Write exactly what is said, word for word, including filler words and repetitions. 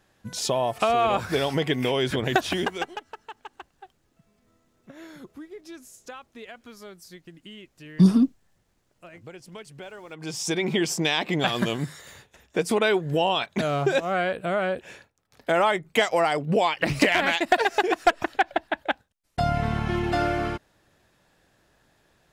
soft, so oh. they, don't, they don't make a noise when I chew them. We can just stop the episode so you can eat, dude. Mm-hmm. Like, but it's much better when I'm just sitting here snacking on them. That's what I want. Uh, all right, all right. And I get what I want, damn it.